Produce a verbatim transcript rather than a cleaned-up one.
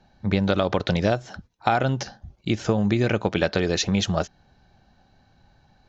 Viendo la oportunidad, Arndt hizo un vídeo recopilatorio de sí mismo.